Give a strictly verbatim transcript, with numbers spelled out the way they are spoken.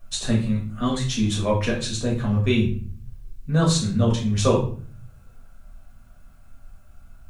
as taking altitudes of objects as they come abeam. Nelson noting result.